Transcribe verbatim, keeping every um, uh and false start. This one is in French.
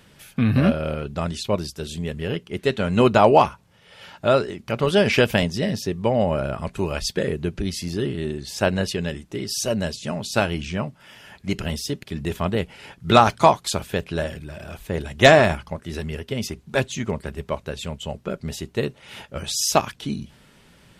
mm-hmm. euh, dans l'histoire des États-Unis d'Amérique, était un Odawa. Alors, quand on dit un chef indien, c'est bon, euh, en tout respect, de préciser sa nationalité, sa nation, sa région, les principes qu'il défendait. Black Hawks a fait la, la, a fait la guerre contre les Américains. Il s'est battu contre la déportation de son peuple, mais c'était un Saki.